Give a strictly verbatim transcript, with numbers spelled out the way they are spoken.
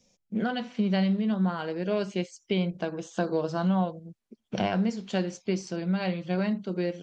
Non è finita nemmeno male, però si è spenta questa cosa, no? Eh, a me succede spesso che magari mi frequento per